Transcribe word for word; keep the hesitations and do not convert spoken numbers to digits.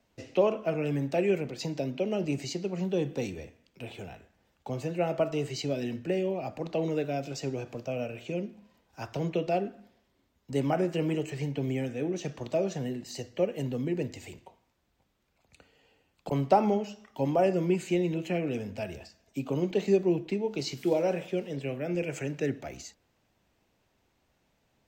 El sector agroalimentario representa en torno al diecisiete por ciento del P I B regional. Concentra una parte decisiva del empleo, aporta uno de cada tres euros exportados a la región, hasta un total de más de tres mil ochocientos millones de euros exportados en el sector en dos mil veinticinco. Contamos con más de dos mil cien industrias agroalimentarias y con un tejido productivo que sitúa a la región entre los grandes referentes del país.